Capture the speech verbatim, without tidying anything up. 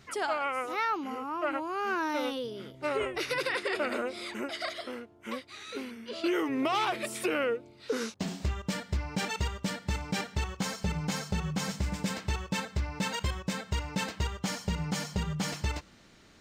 Elmo, why? You monster!